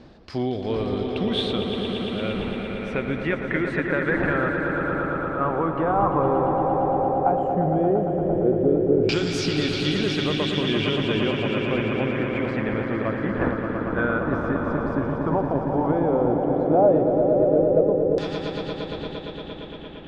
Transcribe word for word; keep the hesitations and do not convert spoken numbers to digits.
Pour euh, tous, euh, ça veut dire que c'est avec un, un regard euh, assumé de, de jeunes cinéphiles. C'est pas parce qu'on est jeune d'ailleurs qu'on n'a pas une grande culture cinématographique. Euh, et c'est justement pour prouver euh, tout cela. Et, et,